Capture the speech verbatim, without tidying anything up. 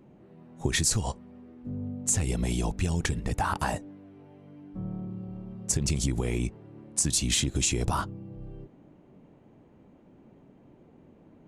或是错，再也没有标准的答案。曾经以为自己是个学霸，